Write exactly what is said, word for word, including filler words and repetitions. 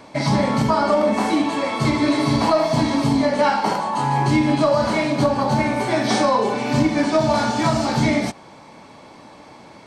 Follow the secret, if you listen closely, you see I got. Even though I gained on my pain, still show. Even though I'm young, my game.